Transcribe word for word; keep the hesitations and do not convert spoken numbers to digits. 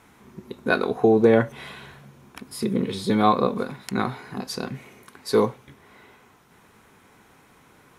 Make that little hole there. Let's see if we can just zoom out a little bit. No, that's it. Um, so